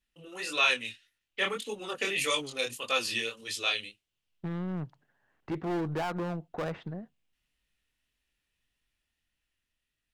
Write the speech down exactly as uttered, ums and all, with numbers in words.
um slime. Que é muito comum naqueles jogos, né, de fantasia, um slime. Hum, tipo Dragon Quest, né?